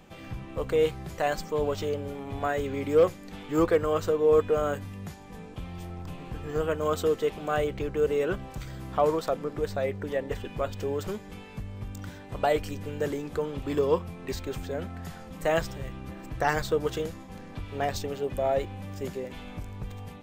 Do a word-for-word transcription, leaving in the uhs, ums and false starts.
Okay, thanks for watching my video. You can also go to uh, you can also check my tutorial how to submit your site to Yandex Webmaster Tools by clicking the link on below description. Thanks, thanks for watching. Nice to meet you. Bye. See you again.